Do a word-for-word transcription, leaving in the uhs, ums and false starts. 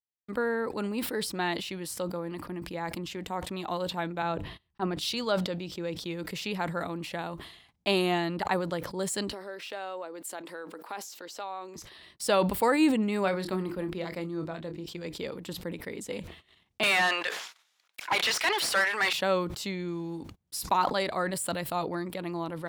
remember when we first met, she was still going to Quinnipiac, and she would talk to me all the time about how much she loved W Q A Q because she had her own show. And I would, like, listen to her show. I would send her requests for songs. So before I even knew I was going to Quinnipiac, I knew about W Q A Q, which is pretty crazy. And I just kind of started my show to spotlight artists that I thought weren't getting a lot of